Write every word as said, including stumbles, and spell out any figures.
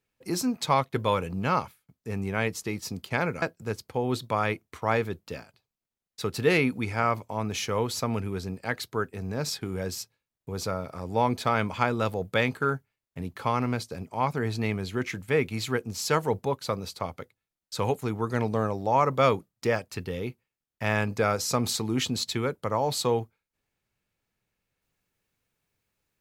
isn't talked about enough in the United States and Canada that's posed by private debt. So today we have on the show someone who is an expert in this, who has was a, a long-time high-level banker, an economist, and author. His name is Richard Vague. He's written several books on this topic. So hopefully we're going to learn a lot about debt today and uh, some solutions to it, but also